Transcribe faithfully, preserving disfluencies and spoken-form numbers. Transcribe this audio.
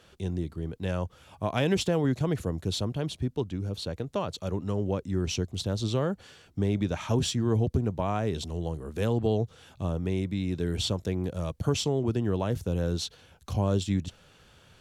in the agreement. Now, uh, I understand where you're coming from, because sometimes people do have second thoughts. I don't know what your circumstances are. Maybe the house you were hoping to buy is no longer available. Uh, maybe there's something uh, personal within your life that has caused you to